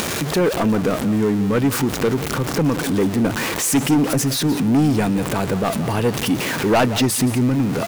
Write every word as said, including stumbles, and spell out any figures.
hectare ꯑꯃꯗ ꯃꯤꯑꯣꯏ ꯃꯔꯤꯐꯨ ꯇꯔꯨꯛ ꯈꯛꯇꯃꯛ ꯂꯩꯗꯨꯅ ꯁꯤꯛꯀꯤꯝ ꯑꯁꯤꯁꯨ ꯃꯤ ꯌꯥꯝꯅ ꯇꯥꯗꯕ ꯚꯥꯔꯠꯀꯤ ꯔꯥꯖ꯭ꯌꯁꯤꯡꯒꯤ ꯃꯅꯨꯡꯗ